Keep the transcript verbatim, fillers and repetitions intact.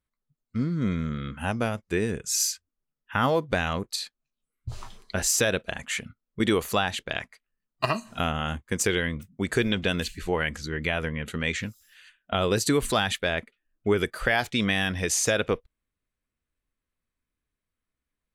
Hmm, how about this? How about a setup action? We do a flashback. Uh-huh. Uh, considering we couldn't have done this beforehand because we were gathering information. Uh, let's do a flashback where the crafty man has set up a